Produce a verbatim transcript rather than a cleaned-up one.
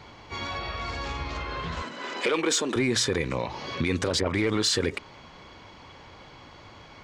El hombre sonríe sereno, mientras Gabriel se le